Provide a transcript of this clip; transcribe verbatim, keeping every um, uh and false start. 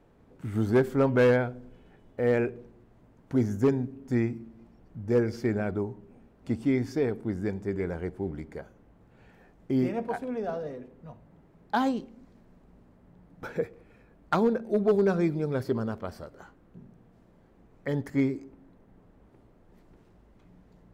Joseph Lambert, el presidente del Senado, que quiere ser presidente de la República. Y, ¿Tiene posibilidad de él? No. Hay, una, hubo una reunión la semana pasada entre